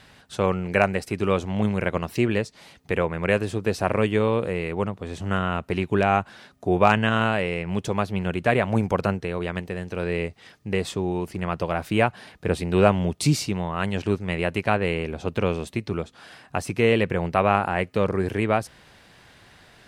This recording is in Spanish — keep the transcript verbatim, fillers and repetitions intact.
son grandes títulos muy muy reconocibles, pero Memorias de Subdesarrollo, eh, bueno, pues es una película cubana eh, mucho más minoritaria, muy importante obviamente dentro de, de su cinematografía, pero sin duda muchísimo a años luz mediática de los otros dos títulos. Así que le preguntaba a Héctor Ruiz Rivas